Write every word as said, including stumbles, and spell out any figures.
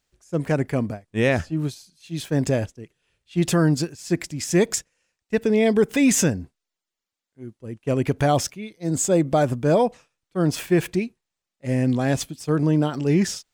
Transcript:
some kind of comeback. Yeah. She was, she's fantastic. She turns sixty-six. Tiffany Amber Thiessen, who played Kelly Kapowski in Saved by the Bell, turns fifty. And last but certainly not least,